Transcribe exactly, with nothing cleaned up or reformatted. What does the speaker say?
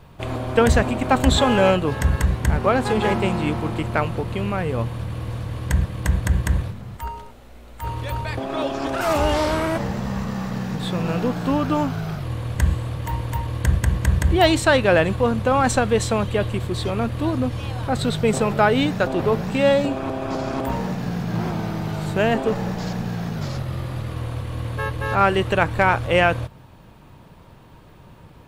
Então esse aqui que tá funcionando. Agora sim eu já entendi o porquê que tá um pouquinho maior. Funcionando tudo. E é isso aí, galera. Então essa versão aqui, aqui funciona tudo. A suspensão tá aí, tá tudo ok. Certo? A letra K é a